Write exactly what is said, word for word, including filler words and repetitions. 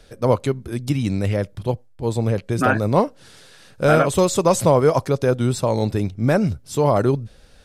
Da var ikke grinene helt på topp og sånn helt i stand ennå. Uh, så, så da snar vi jo akkurat det du sa noen ting. Men så er det jo